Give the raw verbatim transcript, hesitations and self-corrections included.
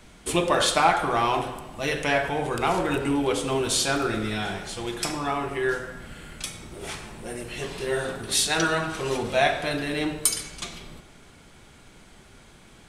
Flip our stock around, lay it back over. Now we're going to do what's known as centering the eye. So we come around here, let him hit there, we center him, put a little back bend in him.